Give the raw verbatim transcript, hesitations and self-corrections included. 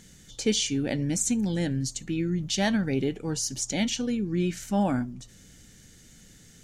tissue and missing limbs to be regenerated or substantially reformed.